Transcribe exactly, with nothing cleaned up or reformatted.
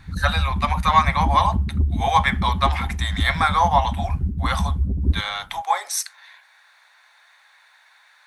خلي اللي قدامك طبعا يجاوب غلط، وهو بيبقى قدامه حاجتين، يا اما يجاوب على طول وياخد اتنين بوينتس،